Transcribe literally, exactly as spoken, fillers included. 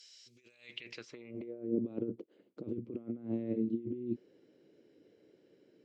भी रहा है कि जैसे इंडिया या भारत काफ़ी पुराना है, ये भी